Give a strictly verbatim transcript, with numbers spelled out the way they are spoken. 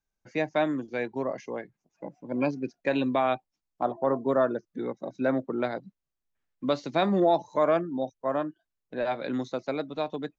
فيها فاهم زي جرأة شوية. ف- فالناس بتتكلم بقى على حوار الجرأة اللي في في أفلامه كلها دي. بس فاهم مؤخرا مؤخرا المسلسلات بتاعته